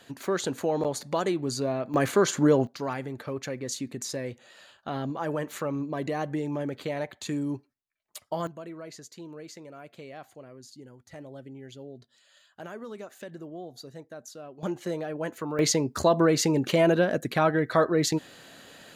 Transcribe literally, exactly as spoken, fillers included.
First and foremost, Buddy was uh, my first real driving coach, I guess you could say. Um, I went from my dad being my mechanic to on Buddy Rice's team racing in I K F when I was, you know, ten, eleven years old. And I really got fed to the wolves. I think that's uh, one thing. I went from racing club racing in Canada at the Calgary Kart Racing